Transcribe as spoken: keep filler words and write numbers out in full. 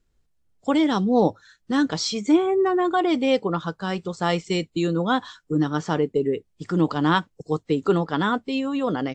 これらも、なんか自然な流れで、この破壊と再生っていうのが促されてる、いくのかな、起こっていくのかなっていうようなね、